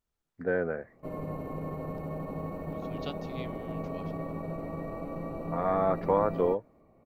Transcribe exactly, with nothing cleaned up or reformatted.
네네. 감자튀김 좋아하시나요? 아, 좋아하죠.